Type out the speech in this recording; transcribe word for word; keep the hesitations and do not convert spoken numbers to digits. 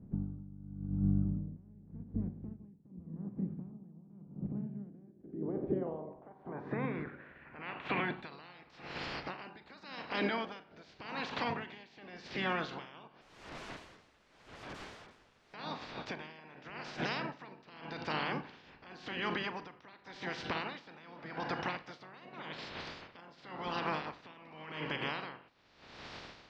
With you on Christmas Eve, an absolute delight. Uh, and because I, I know that the Spanish congregation is here as well, today and address them from time to time, and so you'll be able to practice your Spanish and they will be able to practice their English, and so we'll have a, a fun morning together.